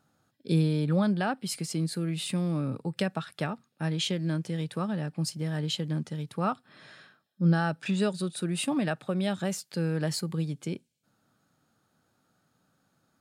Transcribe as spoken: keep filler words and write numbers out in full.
Et loin de là, puisque c'est une solution euh, au cas par cas, à l'échelle d'un territoire, elle est à considérer à l'échelle d'un territoire. On a plusieurs autres solutions, mais la première reste euh, la sobriété.